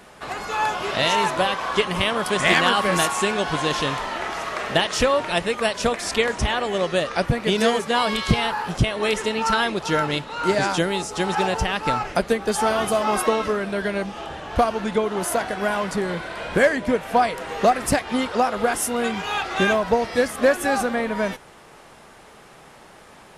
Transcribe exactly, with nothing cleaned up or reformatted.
And he's back getting hammer-fisted hammer now fist. From that single position. That choke, I think that choke scared Tad a little bit. I think he knows did. now he can't he can't waste any time with Jeremy. Yeah, Jeremy's Jeremy's going to attack him. I think this round's almost over, and they're going to probably go to a second round here. Very good fight. A lot of technique, a lot of wrestling. You know, both this this is a main event.